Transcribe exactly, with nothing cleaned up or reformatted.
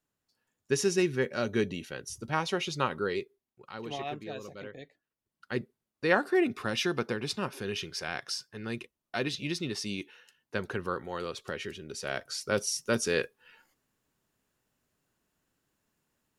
This is a, a good defense. The pass rush is not great. I wish Come it could on, be a little a better. Pick. I they are creating pressure, but they're just not finishing sacks. And like I just you just need to see them convert more of those pressures into sacks. That's that's it.